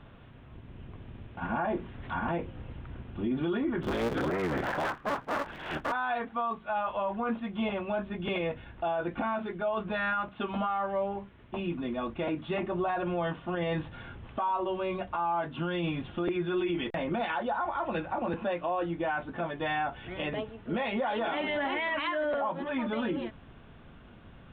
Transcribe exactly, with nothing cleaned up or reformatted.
Alright, alright. Please believe it. Please believe it. Alright, folks. Uh, uh, once again, once again, uh, the concert goes down tomorrow evening, okay? Jacob Lattimore and friends, following our dreams. Please believe it. Hey, man, I, I, I want to I want to thank all you guys for coming down. And, thank you. Man, yeah, yeah. Thanks for having us. Oh, please believe it.